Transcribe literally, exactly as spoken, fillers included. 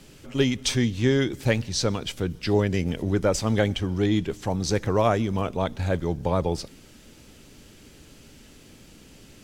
To you, thank you so much for joining with us. I'm going to read from Zechariah. You might like to have your Bibles